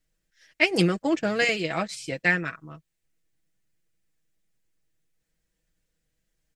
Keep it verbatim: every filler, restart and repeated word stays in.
哎，你们工程类也要写代码吗？